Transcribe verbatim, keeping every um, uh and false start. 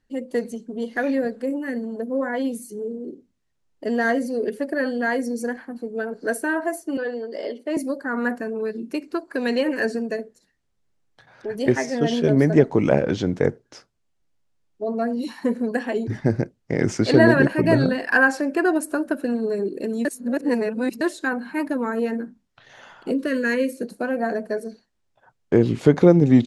الحتة دي بيحاول يوجهنا اللي هو عايز ي- اللي عايزه، الفكرة اللي عايزه يزرعها في دماغنا. بس أنا بحس إن ال- الفيسبوك عامة والتيك توك مليان أجندات، ودي حاجة غريبة السوشيال ميديا بصراحة. كلها اجندات. والله ده حقيقي. يعني السوشيال الا لما ميديا الحاجه كلها. اللي انا عشان كده بستلطف ال- ال- اليوز مثلا اللي ما بيشتغلش عن حاجه معينه، انت اللي عايز تتفرج على كذا. الفكرة ان